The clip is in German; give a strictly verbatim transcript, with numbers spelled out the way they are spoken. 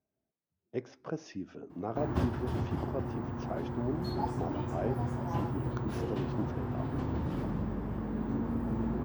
Expressive, narrative, figurative Zeichnungen und Malerei sind ihre künstlerischen Felder.